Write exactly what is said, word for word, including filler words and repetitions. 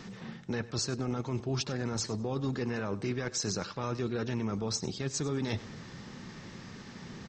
Neposredno nakon puštanja na slobodu, general Divjak se zahvalio građanima Bosne i Hercegovine